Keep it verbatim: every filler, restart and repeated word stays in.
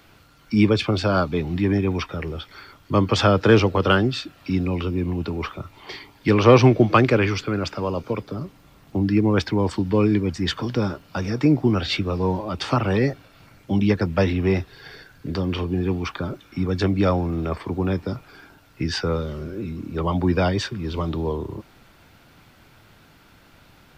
i vaig pensar, bé, un dia aniré a buscar-les. Van passar tres o quatre anys i no els havia vingut a buscar. I aleshores un company, que ara justament estava a la porta, un dia me'l vaig trobar al futbol i li vaig dir, escolta, allà tinc un arxivador, et fa res? Un dia que et vagi bé, doncs el vindré a buscar. I vaig enviar una furgoneta i, se, i el van buidar i, i es van dur el,